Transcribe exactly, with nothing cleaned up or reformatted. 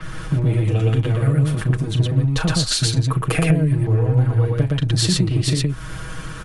We had loaded our rifles with as many tusks as it could carry and were on our way back to the city, he said.